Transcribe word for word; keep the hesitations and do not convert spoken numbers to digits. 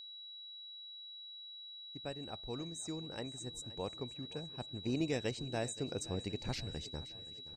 Die bei den Apollo-Missionen eingesetzten Bordcomputer hatten weniger Rechenleistung als heutige Taschenrechner.